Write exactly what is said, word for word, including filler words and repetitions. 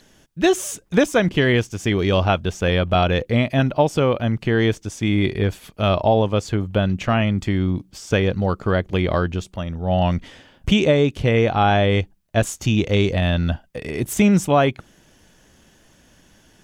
This, this I'm curious to see what you'll have to say about it. And, and also, I'm curious to see if uh, all of us who've been trying to say it more correctly are just plain wrong. P A K I S T A N. It seems like